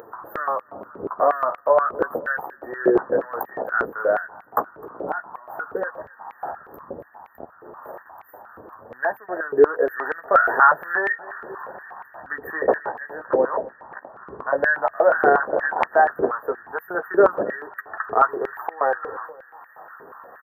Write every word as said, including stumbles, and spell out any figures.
So, uh, a lot of expense is used and was used after that. That's the fish. Next what we're going to do is we're going to put half of it between in the engine oil, and then the other half in the stack one. So this is a two thousand eight on the Explorer.